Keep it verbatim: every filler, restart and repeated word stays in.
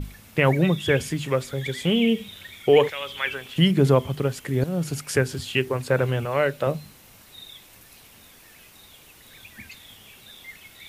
Tem alguma que você assiste bastante assim? Ou aquelas mais antigas, ou a Patroa das Crianças, que você assistia quando você era menor e tal?